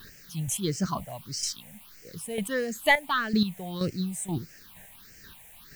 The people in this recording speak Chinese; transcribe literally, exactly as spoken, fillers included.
景气也是好到不行。对，所以这三大利多因素